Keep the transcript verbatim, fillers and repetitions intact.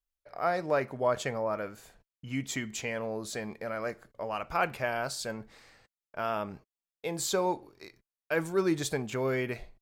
I like watching a lot of YouTube channels and, and I like a lot of podcasts and um and so I've really just enjoyed